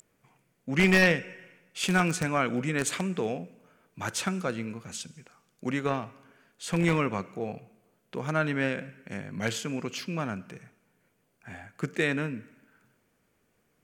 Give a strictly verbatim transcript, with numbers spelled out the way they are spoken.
우리네 신앙생활, 우리네 삶도 마찬가지인 것 같습니다. 우리가 성령을 받고 또 하나님의 말씀으로 충만한 때, 그때에는